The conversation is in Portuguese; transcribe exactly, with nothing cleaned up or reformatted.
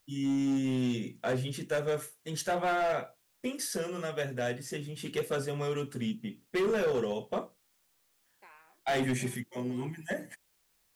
E a gente estava a gente tava pensando, na verdade, se a gente quer fazer uma Eurotrip pela Europa, Tá. aí justifica o Boa. nome, né?